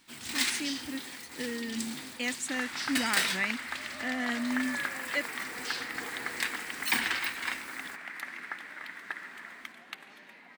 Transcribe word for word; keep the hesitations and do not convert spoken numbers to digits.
foi sempre uh, essa coragem. Um, a...